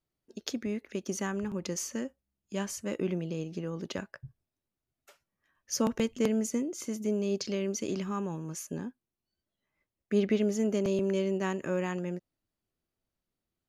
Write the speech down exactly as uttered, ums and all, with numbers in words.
İki büyük ve gizemli hocası yas ve ölüm ile ilgili olacak. Sohbetlerimizin siz dinleyicilerimize ilham olmasını, birbirimizin deneyimlerinden öğrenmemiz